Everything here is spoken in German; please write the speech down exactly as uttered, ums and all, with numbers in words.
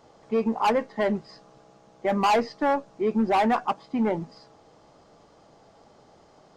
gegen alle Trends, der Meister gegen seine Abstinenz.